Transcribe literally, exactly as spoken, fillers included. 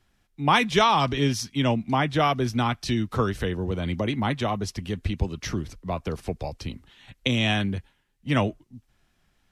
my job is, you know, my job is not to curry favor with anybody. My job is to give people the truth about their football team. And, you know,